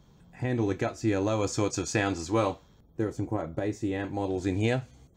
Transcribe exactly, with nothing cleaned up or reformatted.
handle the gutsier lower sorts of sounds as well. There are some quite bassy amp models in here.